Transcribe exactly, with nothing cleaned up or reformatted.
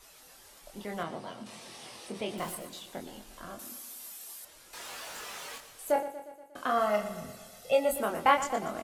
you're not alone. It's a big message for me. Um, so, um, in this moment, back to the moment.